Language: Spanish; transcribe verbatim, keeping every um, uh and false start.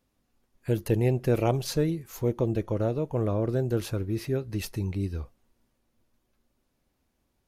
El teniente Ramsey fue condecorado con la Orden del Servicio Distinguido.